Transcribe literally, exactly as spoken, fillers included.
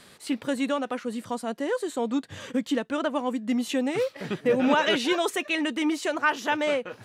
Si le président n'a pas choisi France Inter, c'est sans doute qu'il a peur d'avoir envie de démissionner. Et au moins, Régine, on sait qu'elle ne démissionnera jamais.